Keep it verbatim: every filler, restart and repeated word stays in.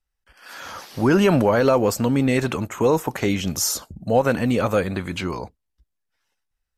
William Wyler was nominated on twelve occasions, more than any other individual.